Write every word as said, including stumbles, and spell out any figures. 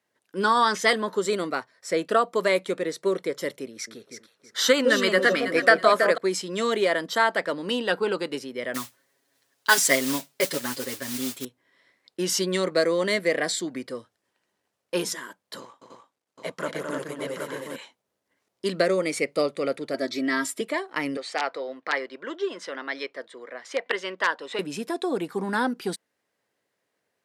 No, Anselmo, così non va. Sei troppo vecchio per esporti a certi rischi. Scendo immediatamente, intanto offre a quei signori aranciata, camomilla, quello che desiderano. Anselmo è tornato dai banditi. Il signor barone verrà subito. Esatto. È proprio quello che deve fare. Il barone si è tolto la tuta da ginnastica, ha indossato un paio di blue jeans e una maglietta azzurra. Si è presentato ai suoi visitatori con un ampio